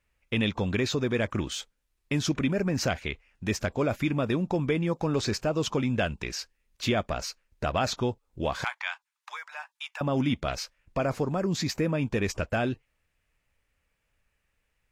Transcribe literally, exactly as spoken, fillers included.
En el Congreso de Veracruz, en su primer mensaje, destacó la firma de un convenio con los estados colindantes, Chiapas, Tabasco, Oaxaca, Puebla y Tamaulipas, para formar un sistema interestatal